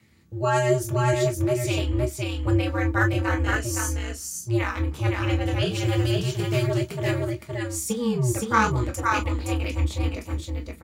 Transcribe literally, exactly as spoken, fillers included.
was was just missing missing when they were embarking on this on this you know I mean campaign of innovation and maybe they really could have really could have seen the problem the problem taken attention attention to different